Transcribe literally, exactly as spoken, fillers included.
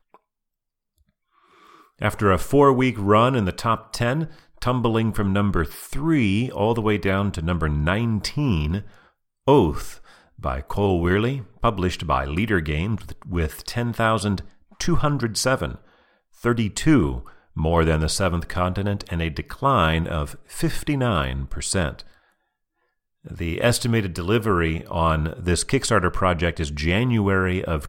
After a four-week run in the top ten, tumbling from number three all the way down to number nineteen, Oath by Cole Wehrle, published by Leader Games with ten thousand two hundred seven, thirty-two more than the Seventh Continent, and a decline of fifty-nine percent. The estimated delivery on this Kickstarter project is January of